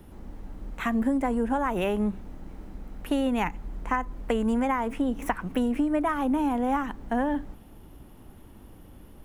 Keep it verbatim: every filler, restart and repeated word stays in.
ทันเพิ่งจะอายุเท่าไหร่เองพี่เนี่ยถ้าปีนี้ไม่ได้พี่อีกสามปีพี่ไม่ได้แน่เลยอะเออ